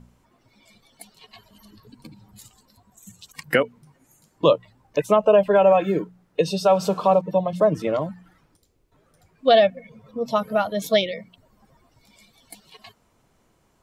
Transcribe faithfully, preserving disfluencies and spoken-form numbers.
Go. Look, it's not that I forgot about you. It's just I was so caught up with all my friends, you know? Whatever. We'll talk about this later.